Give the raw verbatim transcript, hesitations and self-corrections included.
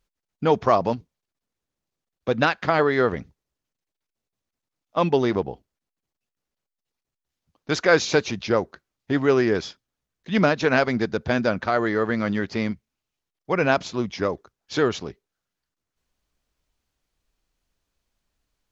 No problem. But not Kyrie Irving. Unbelievable. This guy's such a joke. He really is. Can you imagine having to depend on Kyrie Irving on your team? What an absolute joke. Seriously.